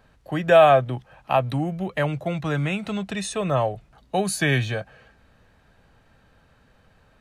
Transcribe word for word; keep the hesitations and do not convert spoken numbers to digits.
Cuidado, adubo é um complemento nutricional, ou seja,